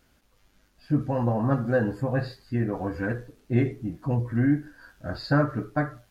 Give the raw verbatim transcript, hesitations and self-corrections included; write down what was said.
Cependant Madeleine Forestier le rejette et ils concluent un simple pacte